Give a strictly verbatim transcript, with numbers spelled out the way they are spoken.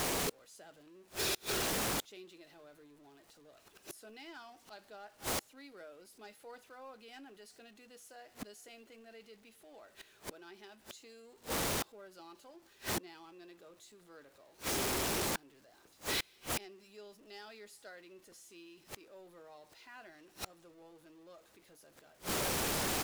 or seven, changing it however you want it to look. So now I've got three rows. My fourth row, again, I'm just going to do this, uh, the same thing that I did before. When I have two horizontal, now I'm going to go to vertical under that. And you'll now you're starting to see the overall pattern of the woven look because I've got